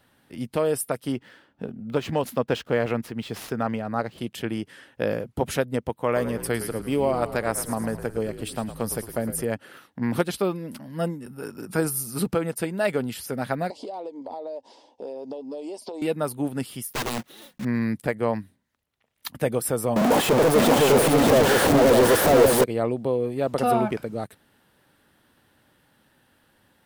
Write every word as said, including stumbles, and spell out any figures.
I to jest taki dość mocno też kojarzący mi się z Synami Anarchii, czyli poprzednie pokolenie coś zrobiło, a teraz mamy tego jakieś tam konsekwencje. Chociaż to, no, to jest zupełnie co innego niż w Synach Anarchii, ale, ale no, no jest to jedna z głównych historii tego tego sezonu. Właśnie bardzo cieszę, że film też na razie zostaje w serialu, bo ja bardzo tak. lubię tego aktora.